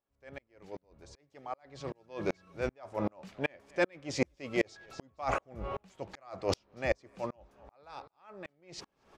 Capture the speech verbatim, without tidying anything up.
φταίνε και οι εργοδότες. Έχει και μαλάκες εργοδότες. Δεν διαφωνώ. Ναι, φταίνε και οι συνθήκες που υπάρχουν στο κράτος. Ναι, συμφωνώ. Αλλά αν εμείς